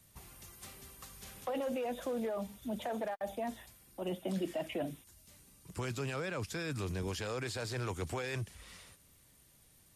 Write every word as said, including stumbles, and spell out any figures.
Buenos días, Julio. Muchas gracias por esta invitación. Pues, doña Vera, ustedes los negociadores hacen lo que pueden